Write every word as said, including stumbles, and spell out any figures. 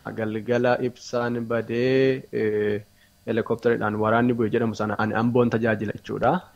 galgala ibsaan badee helikopteriidhaan waraanni bu'ee jedhamu sana ani amboon tajaajila jechuudha.